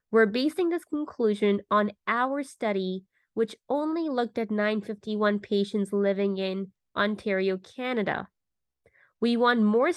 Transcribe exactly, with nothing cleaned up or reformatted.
We're basing this conclusion on our study, which only looked at nine fifty-one patients living in Ontario, Canada. We want more